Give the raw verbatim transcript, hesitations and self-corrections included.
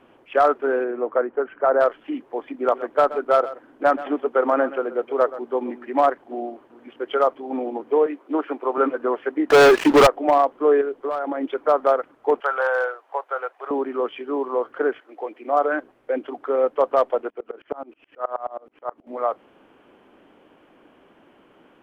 și alte localități care ar fi posibil afectate, dar ne-am ținut în permanență legătura cu domnii primari, cu dispeceratul unu unu doi. Nu sunt probleme deosebite. Sigur, acum ploaia, ploaia mai încetat, dar cotele, cotele râurilor și râurilor cresc în continuare, pentru că toată apa de pe versanți s-a acumulat.